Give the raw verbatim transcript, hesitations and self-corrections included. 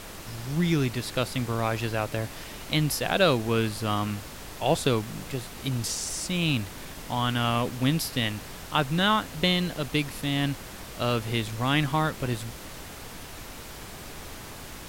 really disgusting barrages out there. And Sato was um, also just insane on uh, Winston. I've not been a big fan of his Reinhardt, but his